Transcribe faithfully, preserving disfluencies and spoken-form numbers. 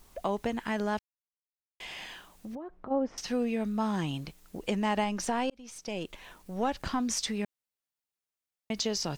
open, I love it. What goes through your mind in that anxiety state? What comes to your images or